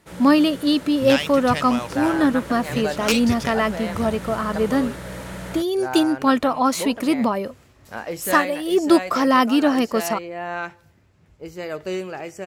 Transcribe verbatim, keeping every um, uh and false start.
मैले इपिएफओ रकम पूर्ण रूपमा फिर्ता लिनका लागि गरेको आवेदन तिन तिनपल्ट अस्वीकृत भयो। साह्रै दुःख लागिरहेको छ।